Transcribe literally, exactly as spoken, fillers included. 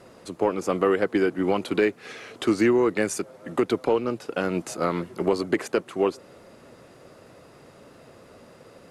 What's important is I'm very happy that we won today two zero against a good opponent, and um, it was a big step towards